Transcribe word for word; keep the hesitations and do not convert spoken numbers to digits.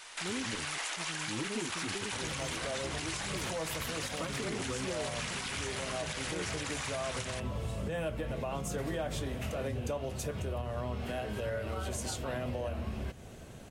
Many things have an important We did a pretty good job, and then they ended up getting a bounce there. We actually, I think, double tipped it on our own net there, and it was just a scramble. And